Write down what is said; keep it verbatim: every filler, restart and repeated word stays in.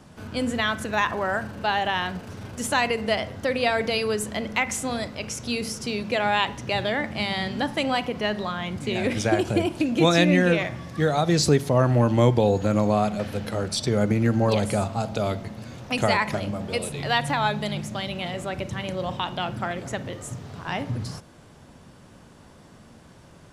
ins and outs of that were, but uh, decided that thirty hour day was an excellent excuse to get our act together, and nothing like a deadline to yeah, exactly. get well, you and in you're, gear. You're obviously far more mobile than a lot of the carts, too. I mean, you're more yes. like a hot dog exactly. cart kind of mobility. It's, that's how I've been explaining it, as like a tiny little hot dog cart, except it's pie, which is